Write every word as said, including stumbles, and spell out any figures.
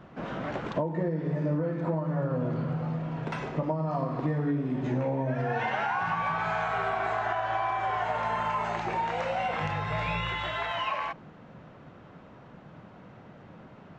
Okay, in the red corner, come on out, Gary Joy.